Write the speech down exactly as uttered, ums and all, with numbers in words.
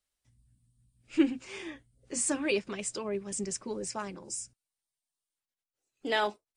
Sorry if my story wasn't as cool as Finals. No,